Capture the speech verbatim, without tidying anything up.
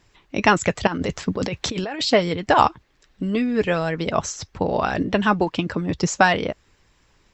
är ganska trendigt för både killar och tjejer idag. Nu rör vi oss på, den här boken kom ut i Sverige